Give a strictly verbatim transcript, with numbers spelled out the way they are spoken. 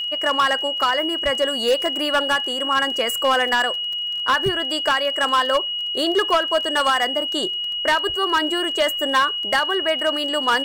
కార్యక్రమాలకు కాలనీ ప్రజలు ఏకగ్రీవంగా తీర్మానం చేసుకోవాలన్నారు. అభివృద్ధి కార్యక్రమాల్లో ఇండ్లు కోల్పోతున్న వారందరికీ ప్రభుత్వం మంజూరు చేస్తున్న డబుల్ బెడ్రూమ్ ఇండ్లు